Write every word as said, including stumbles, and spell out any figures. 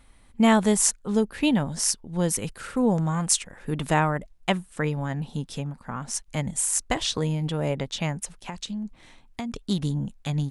Now this Locrinos was a cruel monster who devoured everyone he came across, and especially enjoyed a chance of catching and eating any